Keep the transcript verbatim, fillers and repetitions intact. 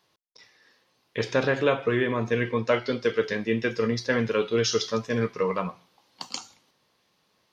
Esta regla prohíbe mantener contacto entre pretendiente-tronista mientras dure su estancia en el programa.